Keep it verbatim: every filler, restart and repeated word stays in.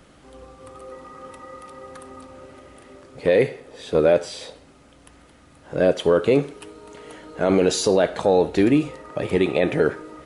Okay, so that's that's working. Now I'm going to select Call of Duty by hitting enter